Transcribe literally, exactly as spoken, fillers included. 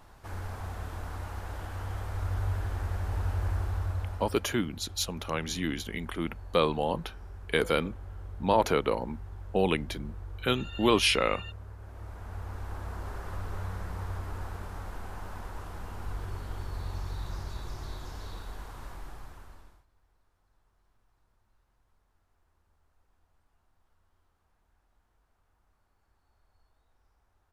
Other tunes sometimes used include Belmont, Ethan, Martyrdom, Orlington, and Wilshire.